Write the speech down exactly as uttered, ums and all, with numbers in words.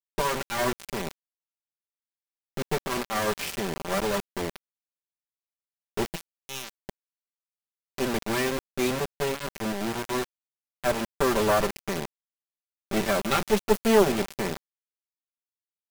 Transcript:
on our shame. He took on our shame. Why do I say that? In the grand scheme of things in the universe, have incurred a lot of shame. We have not just the feeling of shame,